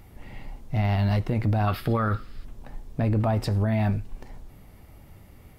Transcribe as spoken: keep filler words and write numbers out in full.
and I think about four megabytes of RAM.